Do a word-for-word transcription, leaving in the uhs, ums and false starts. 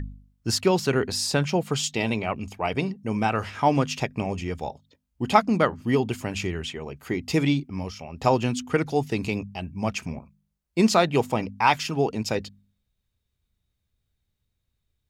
The skills that are essential for standing out and thriving, no matter how much technology evolved. We're talking about real differentiators here, like creativity, emotional intelligence, critical thinking, and much more. Inside, you'll find actionable insights